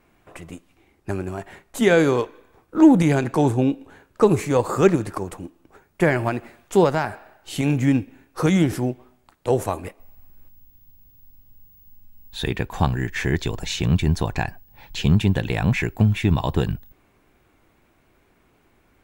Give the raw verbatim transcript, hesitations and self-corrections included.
之地。那么的话，既要有陆地上的沟通，更需要河流的沟通。这样的话呢，作战、行军和运输都方便。随着旷日持久的行军作战，秦军的粮食供需矛盾